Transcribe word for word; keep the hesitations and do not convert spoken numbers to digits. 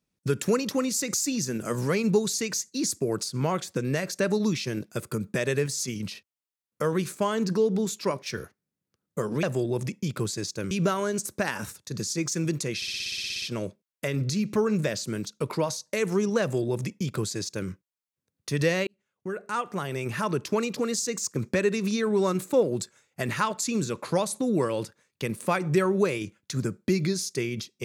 The twenty twenty-six season of Rainbow Six Esports marks the next evolution of competitive Siege. A refined global structure, a level of the ecosystem, a balanced path to the Six Invitational, and deeper investment across every level of the ecosystem. Today, we're outlining how the twenty twenty-six competitive year will unfold and how teams across the world can fight their way to the biggest stage